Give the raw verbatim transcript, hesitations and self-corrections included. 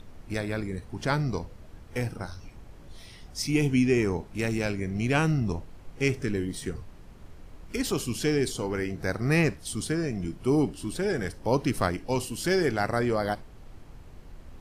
y hay alguien escuchando, es radio. Si es video y hay alguien mirando, es televisión. Eso sucede sobre internet, sucede en YouTube, sucede en Spotify o sucede en la radio